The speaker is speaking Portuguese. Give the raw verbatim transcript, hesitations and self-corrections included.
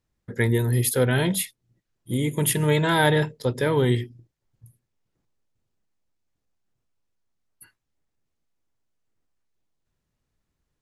Aprendi no restaurante e continuei na área, tô até hoje.